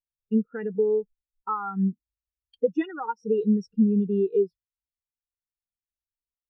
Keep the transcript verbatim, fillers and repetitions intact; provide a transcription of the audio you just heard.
incredible. Um, the generosity in this community is